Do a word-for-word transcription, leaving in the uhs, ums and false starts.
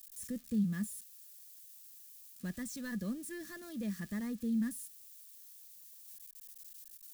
作っています。私はドンズーハノイで働いています。